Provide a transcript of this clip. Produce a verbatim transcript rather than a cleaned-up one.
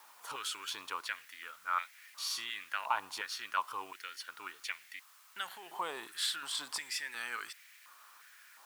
特殊性就降低了，那吸引到案件、吸引到客户的程度也降低。那互惠是不是近些年有